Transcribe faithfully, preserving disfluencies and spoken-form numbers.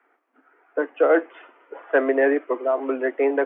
The church's seminary program will retain the